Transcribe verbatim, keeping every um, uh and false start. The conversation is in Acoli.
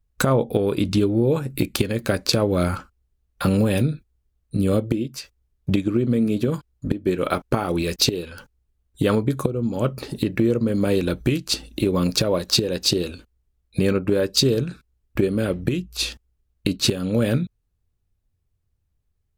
Ka o i dyewo i kine ka cawa ang'wen nyo abic, digri me ng'ico bibedo apar wi acel. Yamo bikodo mot i dwiro me mail abic i wang cawa acel acel. Nino dwe acel, dwe me abic, i ci ang'wen,